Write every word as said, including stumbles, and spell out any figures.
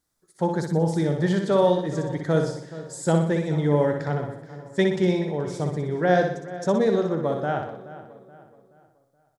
focused mostly on digital? Is it because something in your kind of thinking or something you read? Tell me a little bit about that.